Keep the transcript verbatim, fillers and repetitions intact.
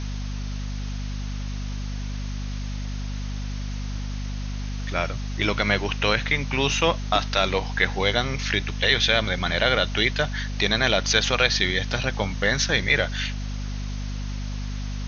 Claro. Y lo que me gustó es que incluso hasta los que juegan free to play, o sea, de manera gratuita, tienen el acceso a recibir estas recompensas y mira,